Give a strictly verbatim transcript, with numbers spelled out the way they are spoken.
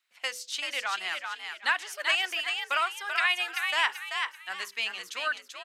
has cheated, has on, cheated him. on him. Not just with Not Andy, just with Andy, but also but a guy also named Seth. Seth. Now, this being now, in this Georgia,